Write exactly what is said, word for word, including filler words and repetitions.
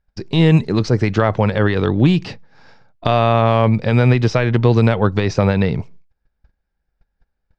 in. It looks like they drop one every other week. Um, and then they decided to build a network based on that name.